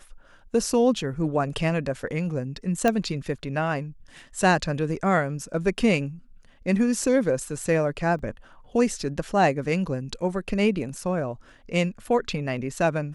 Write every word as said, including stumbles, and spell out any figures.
the soldier who won Canada for England in seventeen fifty-nine, sat under the arms of the King, in whose service the sailor Cabot hoisted the flag of England over Canadian soil in fourteen ninety-seven.